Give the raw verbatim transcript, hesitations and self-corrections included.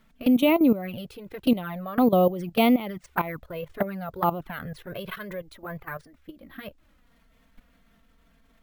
In January eighteen fifty-nine, Mauna Loa was again at its fire play, throwing up lava fountains from eight hundred to one thousand feet in height.